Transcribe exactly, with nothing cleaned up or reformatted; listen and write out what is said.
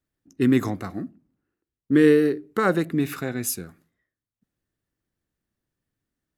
et mes grands-parents, mais pas avec mes frères et sœurs.